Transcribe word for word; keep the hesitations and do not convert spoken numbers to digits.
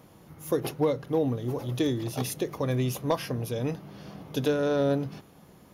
for it to work normally, what you do is you stick one of these mushrooms in, da-dun,